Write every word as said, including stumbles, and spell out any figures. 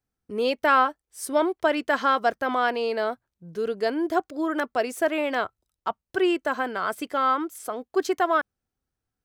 नेता स्वं परितः वर्तमानेन दुर्गन्धपूर्णपरिसरेण अप्रीतः नासिकां सङ्कुचितवान्।